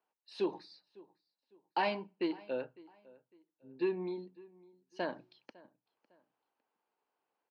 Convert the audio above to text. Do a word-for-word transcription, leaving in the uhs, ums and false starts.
Source A N P E deux mille cinq.